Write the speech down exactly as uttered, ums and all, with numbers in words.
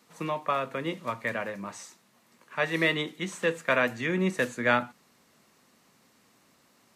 ふたつのパートに分けられます。はじめにいっ節からじゅうに節が